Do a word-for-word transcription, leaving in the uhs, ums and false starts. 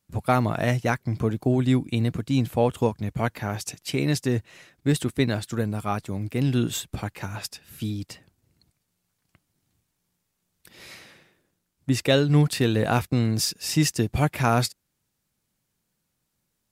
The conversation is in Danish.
programmer af Jagten på det gode liv inde på din foretrukne podcast tjeneste, hvis du finder Studenterradioen Genlyds podcast feed. Vi skal nu til aftenens sidste podcast.